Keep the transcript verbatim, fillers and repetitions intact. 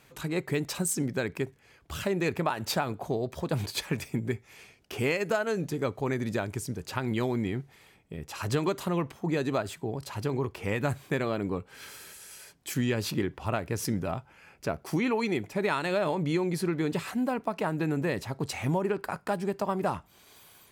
타기에 괜찮습니다. 이렇게 파인데 그렇게 많지 않고 포장도 잘 돼 있는데 계단은 제가 권해드리지 않겠습니다. 장영호님, 예, 자전거 타는 걸 포기하지 마시고 자전거로 계단 내려가는 걸 주의하시길 바라겠습니다. 자, 구일오이 님, 테디 아내가요 미용 기술을 배운 지 한 달밖에 안 됐는데 자꾸 제 머리를 깎아주겠다고 합니다.